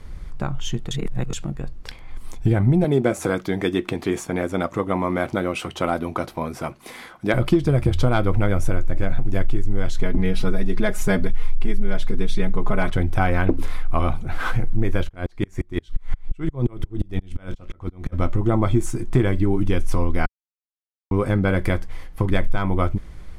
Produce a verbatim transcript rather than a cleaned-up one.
a sütőségleges mögött. Igen, minden évben szeretünk egyébként részt venni ezen a programon, mert nagyon sok családunkat vonzza. Ugye a kisgyerekes családok nagyon szeretnek ugye kézműveskedni, és az egyik legszebb kézműveskedés ilyenkor karácsony táján a méteskalács készítés. És úgy gondoltuk, hogy idén is belecsatlakozunk ebbe a programba, hisz tényleg jó ügyet szolgál. Embereket fogják támogatni.